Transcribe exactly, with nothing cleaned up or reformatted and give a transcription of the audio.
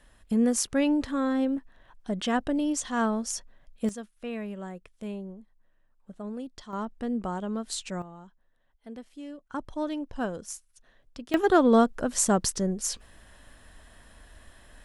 In the springtime, a Japanese house is a fairy-like thing, with only top and bottom of straw, and a few upholding posts to give it a look of substance.